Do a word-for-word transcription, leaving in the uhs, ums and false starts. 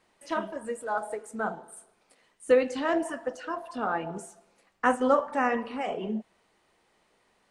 tough as this last six months. So in terms of the tough times, as lockdown came,